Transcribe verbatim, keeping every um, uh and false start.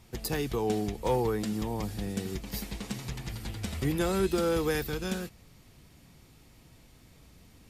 A table all in your head. You know the weather.